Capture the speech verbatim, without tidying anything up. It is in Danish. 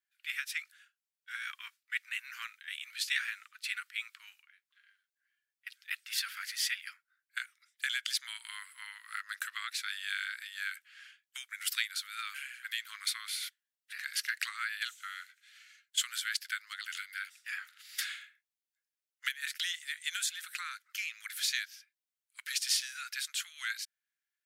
det her ting, øh, og med den anden hånd øh, investerer han og tjener penge på, at, øh, at, at de så faktisk sælger. Ja, det er lidt ligesom, at, og, og, at man køber aktier i, i uh, våbenindustrien og så videre, med den ene hånd, og så også skal, skal klare at hjælpe uh, sundhedsvæsenet i Danmark eller et eller andet, ja. ja. Men jeg skal lige, jeg er nødt til lige at forklare genmodificeret og pesticider, det er sådan to...